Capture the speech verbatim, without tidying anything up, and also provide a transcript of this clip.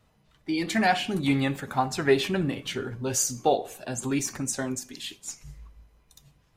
The International Union for Conservation of Nature lists both as least concerned species.